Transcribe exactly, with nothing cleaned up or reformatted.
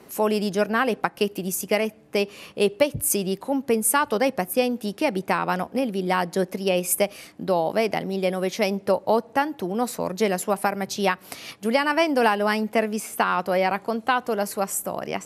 Foglie di giornale, pacchetti di sigarette e pezzi di compensato dai pazienti che abitavano nel villaggio Trieste, dove dal millenovecentottantuno sorge la sua farmacia. Giuliana Vendola lo ha intervistato e ha raccontato la sua storia.